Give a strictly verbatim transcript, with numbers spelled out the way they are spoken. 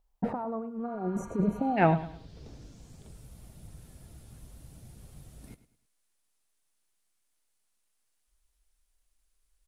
the following lines to the file.